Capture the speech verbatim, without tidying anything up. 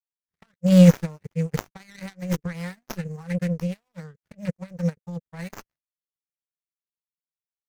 So if you aspire to have many brands and want a good deal or couldn't afford them at full price,